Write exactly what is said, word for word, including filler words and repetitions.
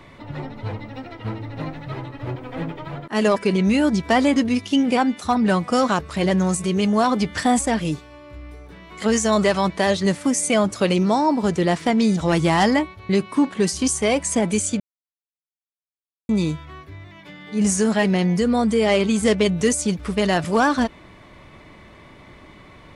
Alors que les murs du palais de Buckingham tremblent encore après l'annonce des mémoires du prince Harry, creusant davantage le fossé entre les membres de la famille royale, le couple Sussex a décidé. Ils auraient même demandé à Elisabeth deux s'ils pouvaient la voir.